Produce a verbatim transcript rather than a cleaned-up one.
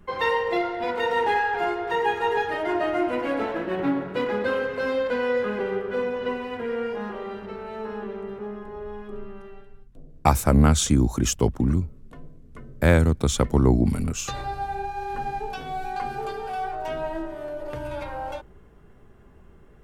Αθανάσιου Χριστόπουλου, Έρωτας απολογούμενος.